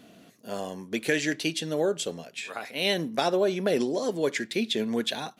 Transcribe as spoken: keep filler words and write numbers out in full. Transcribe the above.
um, because you're teaching the Word so much. Right. And by the way, you may love what you're teaching, which I,